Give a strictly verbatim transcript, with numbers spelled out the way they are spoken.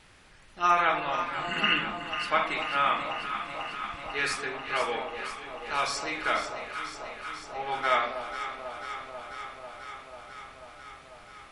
Naravno, svaki hram jeste upravo ta slika ovoga